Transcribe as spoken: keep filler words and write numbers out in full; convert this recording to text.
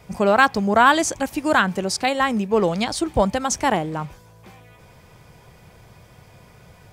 Un colorato murales raffigurante lo skyline di Bologna sul ponte Mascarella.